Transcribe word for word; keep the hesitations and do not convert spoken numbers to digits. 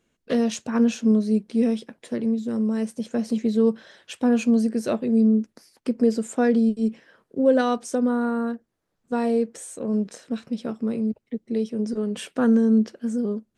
Äh, spanische Musik, die höre ich aktuell irgendwie so am meisten. Ich weiß nicht wieso. Spanische Musik ist auch irgendwie, gibt mir so voll die Urlaubs-Sommer-Vibes und macht mich auch mal irgendwie glücklich und so entspannend. Also.